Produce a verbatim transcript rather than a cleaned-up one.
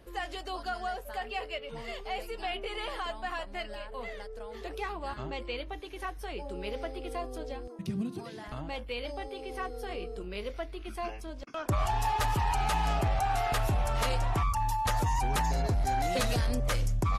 साजिद होगा हुआ उसका क्या करे? ऐसे बैठे रहे हाथ पे हाथ धर के। तो क्या हुआ? मैं तेरे पति के साथ सोई, तू मेरे पति के साथ सो जा। क्या बोला तूने? मैं तेरे पति के साथ सोई, तू मेरे पति के साथ सो जा। Gigante